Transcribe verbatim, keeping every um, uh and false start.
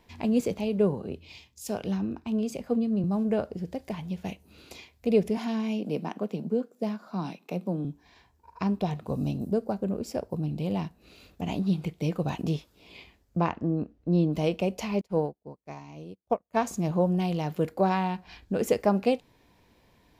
anh ấy sẽ thay đổi, sợ lắm, anh ấy sẽ không như mình mong đợi, rồi tất cả như vậy. Cái điều thứ hai để bạn có thể bước ra khỏi cái vùng an toàn của mình, bước qua cái nỗi sợ của mình, đấy là bạn hãy nhìn thực tế của bạn đi. Bạn nhìn thấy cái title của cái podcast ngày hôm nay là vượt qua nỗi sợ cam kết.